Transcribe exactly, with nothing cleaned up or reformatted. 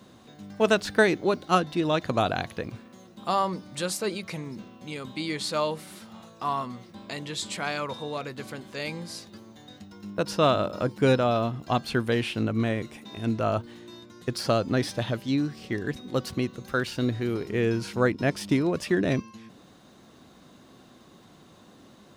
Well, that's great. What uh, do you like about acting? Um, just that you can, you know, be yourself, um, and just try out a whole lot of different things. That's uh, a good uh, observation to make, and uh, it's uh, nice to have you here. Let's meet the person who is right next to you. What's your name?